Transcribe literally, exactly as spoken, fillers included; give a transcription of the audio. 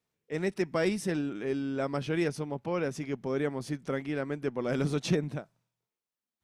En este país el, el, la mayoría somos pobres, así que podríamos ir tranquilamente por la de los ochenta.